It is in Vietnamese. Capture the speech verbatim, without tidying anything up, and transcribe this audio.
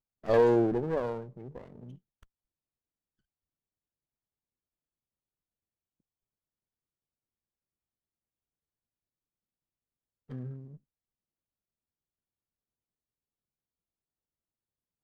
Ừ, đúng rồi, những bạn ừm,